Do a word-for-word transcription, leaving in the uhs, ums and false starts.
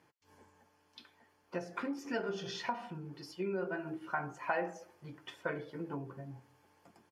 Das künstlerische Schaffen des jüngeren Frans Hals liegt völlig im Dunkeln.